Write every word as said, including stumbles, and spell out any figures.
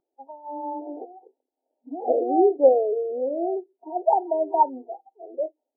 이제 가자 먹었는데